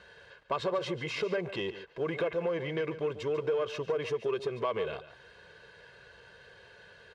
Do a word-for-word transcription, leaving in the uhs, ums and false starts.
পাশাপাশি বিশ্বব্যাংকে পরিকাঠামোয় ঋণের উপর জোর দেওয়ার সুপারিশও করেছেন বামেরা।